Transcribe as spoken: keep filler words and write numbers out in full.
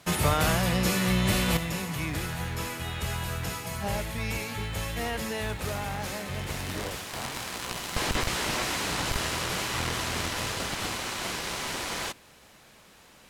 find you happy and they're bright.